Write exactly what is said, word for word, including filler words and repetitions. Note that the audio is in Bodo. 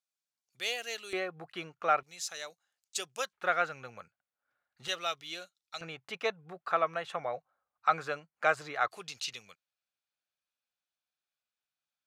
बे रेलवे बुकिं क्लार्कनि सायाव जोबोद रागा जोंदोंमोन, जेब्ला बियो आंनि टिकेट बुक खालामनाय समाव आंजों गाज्रि आखु दिन्थिदोंमोन।